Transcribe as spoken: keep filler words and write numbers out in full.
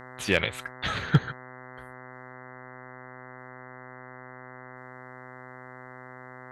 ちじゃないですか。